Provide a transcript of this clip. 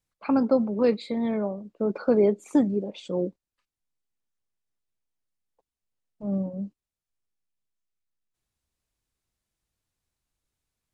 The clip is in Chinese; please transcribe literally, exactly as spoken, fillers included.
他们都不会吃那种就特别刺激的食物。嗯。